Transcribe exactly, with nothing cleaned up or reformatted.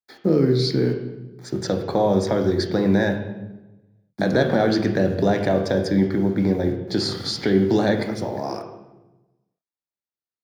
Oh shit. It's a tough call. It's hard to explain that. At that point, I would just get that blackout tattoo and people being like just straight black. That's a lot.